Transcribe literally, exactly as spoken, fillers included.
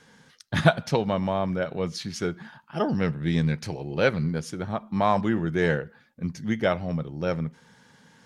I told my mom that once. She said, "I don't remember being there till eleven." I said, "Huh, Mom, we were there and we got home at eleven."